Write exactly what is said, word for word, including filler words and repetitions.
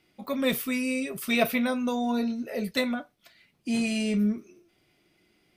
poco me fui, fui afinando el, el tema y